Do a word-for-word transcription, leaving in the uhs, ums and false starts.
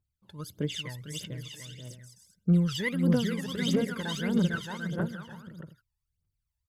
Воспрещается. Неужели вы должны запрещать горожанам?